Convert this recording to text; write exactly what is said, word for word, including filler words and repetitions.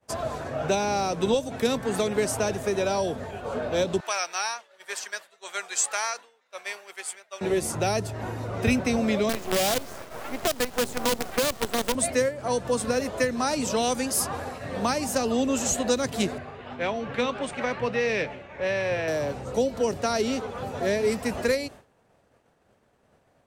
da, do novo campus da Universidade Federal é, do Paraná, um investimento do governo do estado, também um investimento da universidade, trinta e um milhões de reais. E também com esse novo campus nós vamos ter a possibilidade de ter mais jovens, mais alunos estudando aqui. É um campus que vai poder é, comportar aí é, entre três